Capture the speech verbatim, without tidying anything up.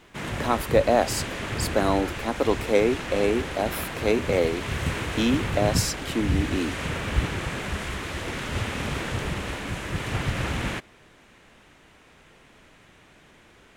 Kafkaesque, spelled capital K A F K A E S Q U E.